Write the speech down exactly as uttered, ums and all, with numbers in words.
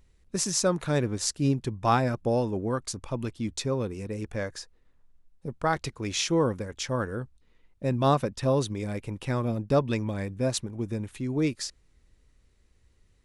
This is some kind of a scheme to buy up all the works of public utility at Apex. They're practically sure of their charter, and Moffat tells me I can count on doubling my investment within a few weeks.